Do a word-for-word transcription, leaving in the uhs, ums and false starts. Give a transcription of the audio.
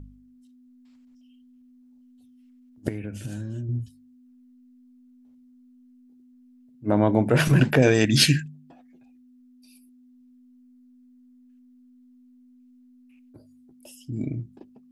¿Verdad? Vamos a comprar mercadería. Sí.